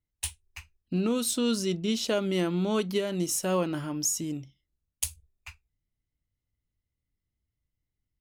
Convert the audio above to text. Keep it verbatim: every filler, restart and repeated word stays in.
Nusu zidisha mia moja ni sawa na hamsini.